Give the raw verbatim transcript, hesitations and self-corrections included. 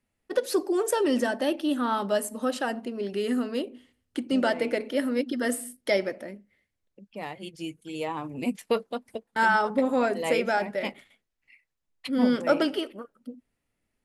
मतलब सुकून सा मिल जाता है कि हाँ बस बहुत शांति मिल गई है हमें, कितनी बातें वही, करके हमें कि बस क्या ही बताएं। क्या ही जीत लिया हमने तो हाँ बहुत सही लाइफ में। बात है। हम्म और वही। बल्कि